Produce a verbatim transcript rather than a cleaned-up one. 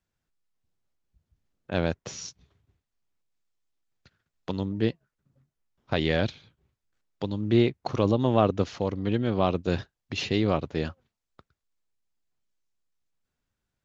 Evet. Bunun bir hayır. Bunun bir kuralı mı vardı, formülü mü vardı? Bir şey vardı ya.